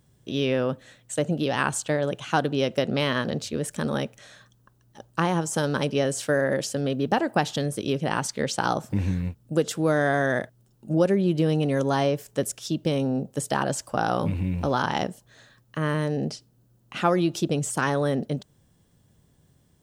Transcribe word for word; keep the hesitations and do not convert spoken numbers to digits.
you, because I think you asked her like how to be a good man, and she was kind of like, I have some ideas for some maybe better questions that you could ask yourself, mm-hmm. which were, what are you doing in your life that's keeping the status quo mm-hmm. alive? And how are you keeping silent? In-